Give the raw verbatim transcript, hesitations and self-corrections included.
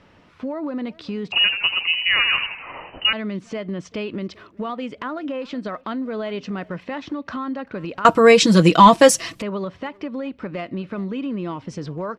Four women accused. Letterman said in a statement, while these allegations are unrelated to my professional conduct or the operations of the office, they will effectively prevent me from leading the office's work